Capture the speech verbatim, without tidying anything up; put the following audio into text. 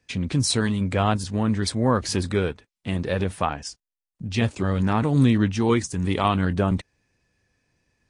concerning God's wondrous works is good, and edifies. Jethro not only rejoiced in the honor done